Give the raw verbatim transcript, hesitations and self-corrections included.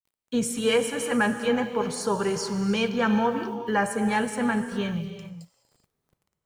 Y si ese se mantiene por sobre su media móvil, la señal se mantiene.